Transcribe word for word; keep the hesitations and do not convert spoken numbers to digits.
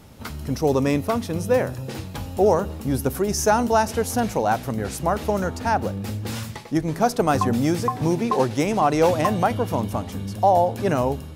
Control the main functions there. Or use the free Sound Blaster Central app from your smartphone or tablet. You can customize your music, movie, or game audio and microphone functions, all, you know,